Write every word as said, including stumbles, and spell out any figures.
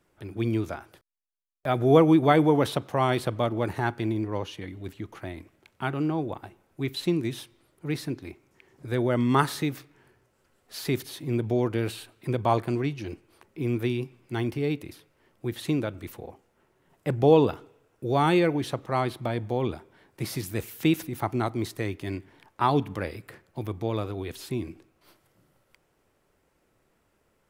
And we knew that. Uh, were we, why we were surprised about what happened in Russia with Ukraine? I don't know why. We've seen this recently. There were massive shifts in the borders in the Balkan region in the nineteen eighties. We've seen that before. Ebola. Why are we surprised by Ebola? This is the fifth, if I'm not mistaken, outbreak of Ebola that we have seen.